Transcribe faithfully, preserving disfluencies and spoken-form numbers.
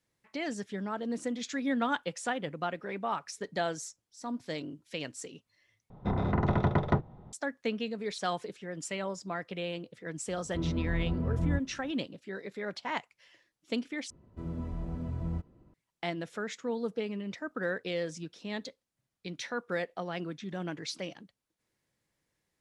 is, if you're not in this industry, you're not excited about a gray box that does something fancy. Start thinking of yourself if you're in sales, marketing, if you're in sales engineering, or if you're in training, if you're if you're a tech. Think of yourself. And the first rule of being an interpreter is you can't interpret a language you don't understand.